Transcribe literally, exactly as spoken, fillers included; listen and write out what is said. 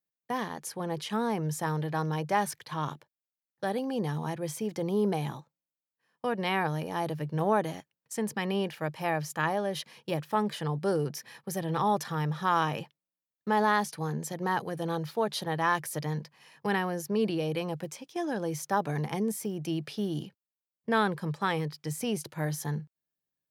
That's when a chime sounded on my desktop, letting me know I'd received an email. Ordinarily, I'd have ignored it, since my need for a pair of stylish yet functional boots was at an all-time high. My last ones had met with an unfortunate accident when I was mediating a particularly stubborn N C D P, non-compliant deceased person.